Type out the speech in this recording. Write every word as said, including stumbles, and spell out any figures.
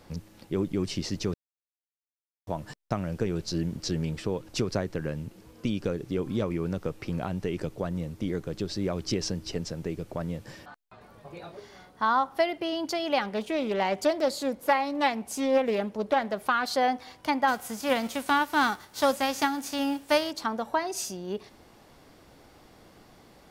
尤尤其是救灾，当然更有指指明说救灾的人。 第一个有要有那个平安的一个观念，第二个就是要戒慎虔诚的一个观念。好，菲律宾这一两个月以来，真的是灾难接连不断的发生。看到慈济人去发放受灾乡亲，非常的欢喜。